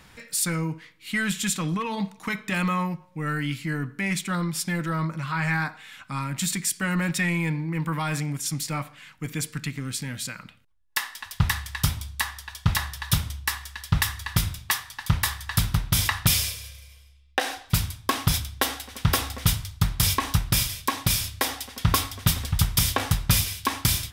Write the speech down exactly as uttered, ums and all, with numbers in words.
So here's just a little quick demo where you hear bass drum, snare drum, and hi-hat, uh, just experimenting and improvising with some stuff with this particular snare sound.